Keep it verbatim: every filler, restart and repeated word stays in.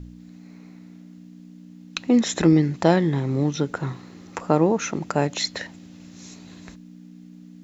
инструментальная музыка в хорошем качестве